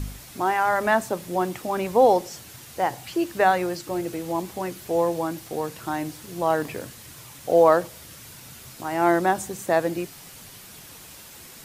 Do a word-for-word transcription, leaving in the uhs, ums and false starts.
my R M S of one hundred twenty volts, that peak value is going to be one point four one four times larger, or my R M S is seventy